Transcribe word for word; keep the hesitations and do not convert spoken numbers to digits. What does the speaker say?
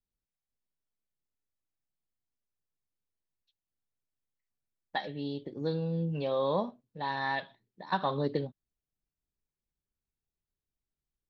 Tại vì tự dưng nhớ là đã có người từng